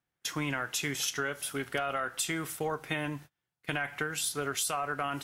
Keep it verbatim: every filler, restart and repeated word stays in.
between our two strips. We've got our two four pin connectors that are soldered onto